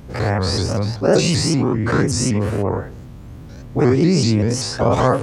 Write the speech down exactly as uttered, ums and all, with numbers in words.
Cameras, let's see what we could see before. With these units, a